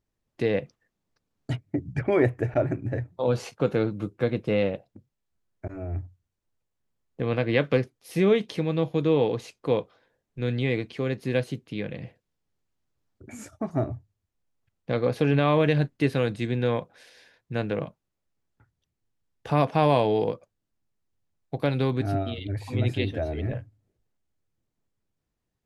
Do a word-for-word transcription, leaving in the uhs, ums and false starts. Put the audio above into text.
で、どうやって貼るんだよ。おしっことぶっかけて、うん。でもなんかやっぱ強い着物ほどおしっこの匂いが強烈らしいっていうよね。そうなの？だからそれ縄張り張って、その自分の、なんだろう、パ、パワーを他の動物ああ、になんかコミュニケーシ示すみョンするみたいな。たいなね。